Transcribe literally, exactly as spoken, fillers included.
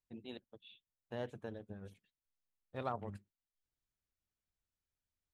اديني يا باشا. تلاتة تلاتة يا باشا. العب اكتر.